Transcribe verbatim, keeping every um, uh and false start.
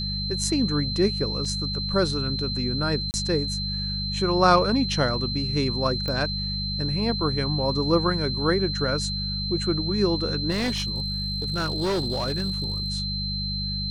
It seemed ridiculous that the President of the United States should allow any child to behave like that and hamper him while delivering a great address which would wield a national, if not worldwide, influence.